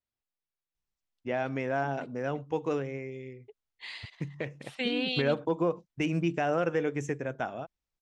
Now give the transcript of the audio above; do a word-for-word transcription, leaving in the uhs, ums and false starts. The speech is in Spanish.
Ya me da, me da un poco de, me da un Sí, poco de indicador de lo que se trataba.